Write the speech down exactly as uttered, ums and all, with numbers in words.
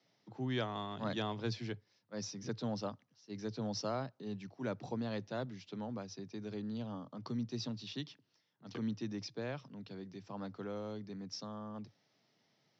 Du coup, il y a un, ouais. il y a un vrai sujet. Ouais, c'est exactement ça. C'est exactement ça. Et du coup, la première étape, justement, bah, ça a été de réunir un, un comité scientifique, un okay. comité d'experts, donc avec des pharmacologues, des médecins, des